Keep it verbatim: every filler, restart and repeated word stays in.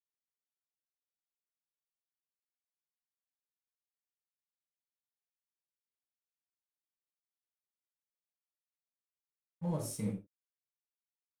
Oh sì.